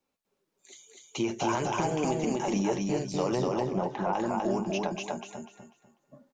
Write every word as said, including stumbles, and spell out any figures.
Die Verhandlungen mit den Alliierten sollen auf neutralem Boden stattfinden.